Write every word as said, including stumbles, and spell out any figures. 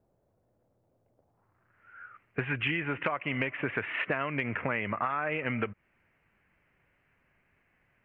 This is Jesus talking, makes this astounding claim. I am the